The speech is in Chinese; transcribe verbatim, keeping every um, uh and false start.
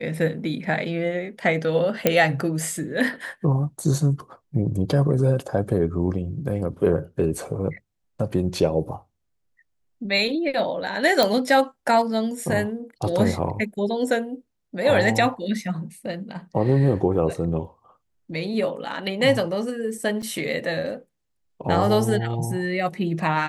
也是很厉害，因为太多黑暗故事了。哦，只是你你该不会在台北如林那个北北车那边教吧？没有啦，那种都教高中哦生、啊，国小，哎，对好国中生，没有人在教哦国小生啦。哦，那边有国小生哦。没有啦，你那种哦都是升学的，然后都是老哦师要噼啪